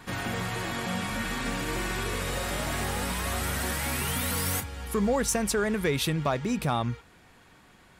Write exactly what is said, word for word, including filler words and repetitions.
For more sensor innovation by B COM,